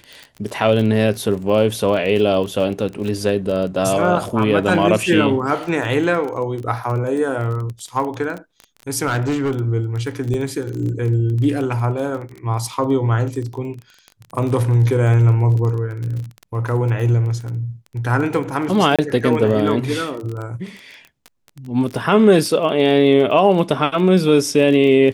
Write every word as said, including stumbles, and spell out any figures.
بتحاول ان هي تسرفايف، سواء عيلة او سواء انت بتقول ازاي ده بس ده انا اخويا ده عامة معرفش نفسي ايه. لو هبني عيلة و- او يبقى حواليا صحابه كده، نفسي ما اعديش بال- بالمشاكل دي. نفسي ال- البيئة اللي حواليا مع اصحابي ومع عيلتي تكون انضف من كده يعني لما اكبر يعني واكون عيلة مثلا. انت هل انت متحمس اما مثلا عيلتك انت تكون بقى عيلة يعني. وكده ولا؟ متحمس اه يعني اه متحمس بس يعني